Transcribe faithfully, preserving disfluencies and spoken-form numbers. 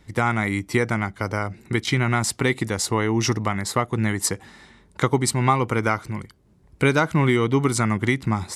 dana i tjedana kada većina nas prekida svoje užurbane svakodnevice kako bismo malo predahnuli. Predahnuli od ubrzanog ritma